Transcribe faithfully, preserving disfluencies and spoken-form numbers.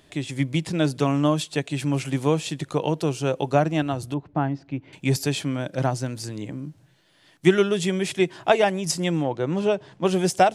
jakieś wybitne zdolności, jakieś możliwości, tylko o to, że ogarnia nas Duch Pański i jesteśmy razem z Nim. Wielu ludzi myśli, a ja nic nie mogę, może, może wystarczy